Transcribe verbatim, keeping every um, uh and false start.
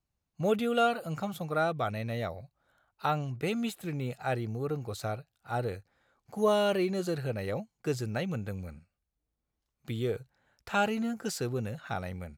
मडुलार ओंखाम-संग्रा बानायनायाव आं बे मिस्थ्रिनि आरिमु रोंग'सार आरो गुवारै नोजोर होनायाव गोजोन्नाय मोनदोंमोन। बियो थारैनो गोसो बोनो हानायमोन।